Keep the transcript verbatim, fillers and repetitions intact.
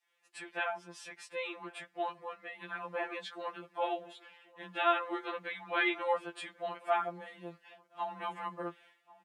two thousand sixteen, with two point one million Alabamians going to the polls, and dying, we're going to be way north of two point five million on November